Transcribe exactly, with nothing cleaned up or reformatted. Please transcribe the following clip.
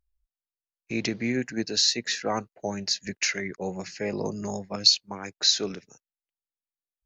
He debuted with a six round points victory over fellow Novice Mike Sullivan.